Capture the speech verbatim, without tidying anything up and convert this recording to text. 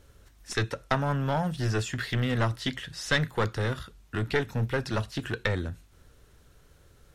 Cet amendement vise à supprimer l'article cinq quater, lequel complète l'article L.